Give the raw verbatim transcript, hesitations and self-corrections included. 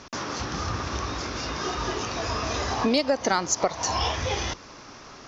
мегатранспорт.